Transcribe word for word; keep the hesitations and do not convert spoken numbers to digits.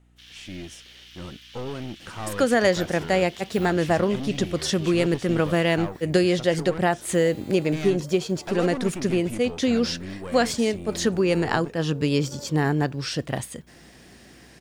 Wszystko zależy, prawda, jak, jakie mamy warunki, czy potrzebujemy tym rowerem dojeżdżać do pracy, nie wiem, pięć dziesięć kilometrów czy więcej, czy już właśnie potrzebujemy auta, żeby jeździć na, na dłuższe trasy.